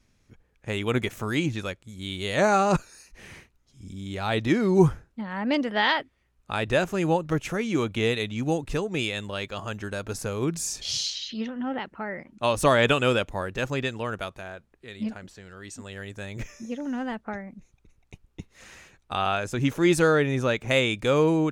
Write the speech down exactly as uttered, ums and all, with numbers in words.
hey, you want to get free? She's like, yeah, yeah, I do. Yeah, I'm into that. I definitely won't betray you again, and you won't kill me in like a hundred episodes. Shh, you don't know that part. Oh, sorry, I don't know that part. Definitely didn't learn about that anytime you, soon or recently or anything. You don't know that part. uh, so he frees her, and he's like, hey, go